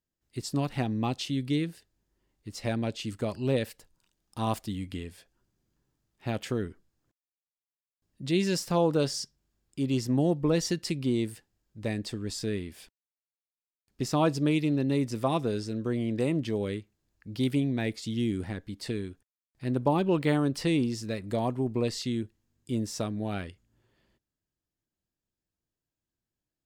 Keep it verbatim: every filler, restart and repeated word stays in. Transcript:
It's not how much you give, it's how much you've got left after you give. How true. Jesus told us it is more blessed to give than to receive. Besides meeting the needs of others and bringing them joy, giving makes you happy too. And the Bible guarantees that God will bless you in some way.